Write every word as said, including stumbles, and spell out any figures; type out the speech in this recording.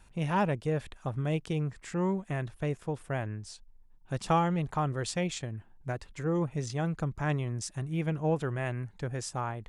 He had a gift of making true and faithful friends, a charm in conversation that drew his young companions and even older men to his side.